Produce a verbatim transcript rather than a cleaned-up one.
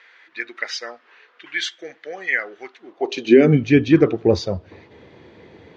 de educação, tudo isso compõe o cotidiano e o dia a dia da população.